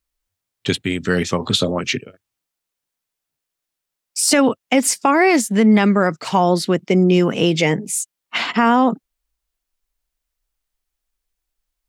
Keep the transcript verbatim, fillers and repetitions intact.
just be very focused on what you're doing. So as far as the number of calls with the new agents, how,